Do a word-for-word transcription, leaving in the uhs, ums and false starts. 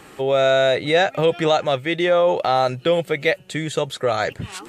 So uh, yeah, hope you like my video and don't forget to subscribe.